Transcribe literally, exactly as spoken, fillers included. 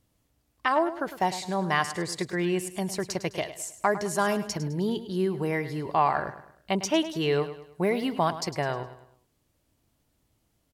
Our professional master's degrees and certificates are designed to meet you where you are and take you where you want to go.